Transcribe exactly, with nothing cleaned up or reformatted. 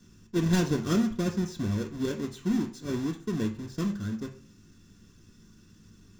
It has an unpleasant smell, yet its roots are used for making some kinds of